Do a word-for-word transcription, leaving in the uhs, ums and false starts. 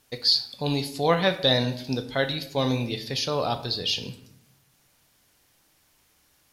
Only four have been from the party forming the official opposition.